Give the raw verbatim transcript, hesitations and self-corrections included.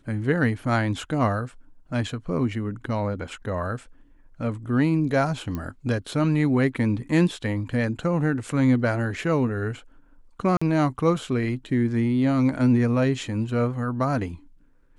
a very fine scarf, I suppose you would call it a scarf, of green gossamer that some new wakened instinct had told her to fling about her shoulders, clung now closely to the young undulations of her body.